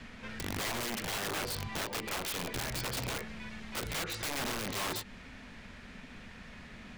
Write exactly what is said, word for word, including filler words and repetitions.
The following wireless multifunction access point. The first thing I'm going to do is